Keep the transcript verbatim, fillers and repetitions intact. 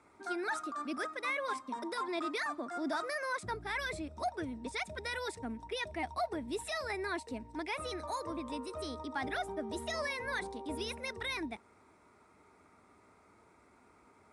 Киношки бегут по дорожке. Удобно ребенку, удобно ножкам. Хорошей обуви бежать по дорожкам. Крепкая обувь, веселые ножки. Магазин обуви для детей и подростков «Веселые ножки». Известные бренды.